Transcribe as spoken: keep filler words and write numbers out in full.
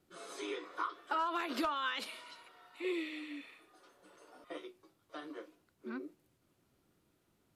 Oh my god! Hey, Thunder. Hmm?